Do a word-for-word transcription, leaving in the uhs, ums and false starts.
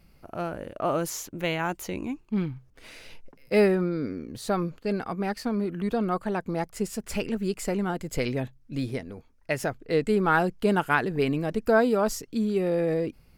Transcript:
og, og også være ting, ikke? Mm. Øhm, som den opmærksomme lytter nok har lagt mærke til, så taler vi ikke særlig meget detaljer lige her nu. Altså, øh, det er meget generelle vendinger. Det gør I også i, øh,